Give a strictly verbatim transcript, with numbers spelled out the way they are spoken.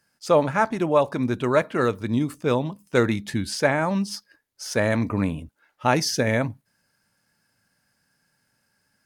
So I'm happy to welcome the director of the new film, thirty-two Sounds, Sam Green. Hi, Sam.